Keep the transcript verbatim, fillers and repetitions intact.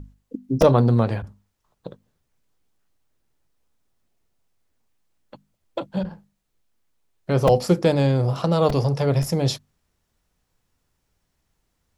진짜 맞는 말이야. 그래서 없을 때는 하나라도 선택을 했으면 싶.